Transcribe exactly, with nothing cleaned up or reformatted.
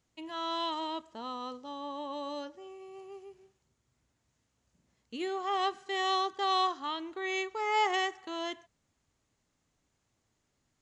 of the lowly. You have filled the hungry with good